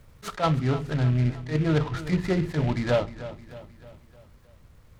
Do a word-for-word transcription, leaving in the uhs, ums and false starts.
Cambios en el Ministerio de Justicia y Seguridad.